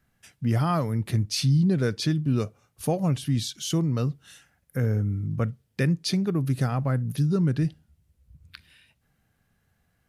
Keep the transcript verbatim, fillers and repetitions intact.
Vi har jo en kantine, der tilbyder forholdsvis sund mad. Øh, hvordan tænker du, vi kan arbejde videre med det?